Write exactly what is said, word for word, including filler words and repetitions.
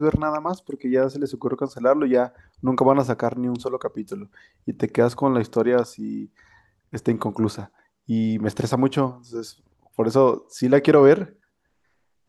ver nada más porque ya se les ocurrió cancelarlo, ya nunca van a sacar ni un solo capítulo y te quedas con la historia así, está inconclusa y me estresa mucho, entonces por eso sí la quiero ver,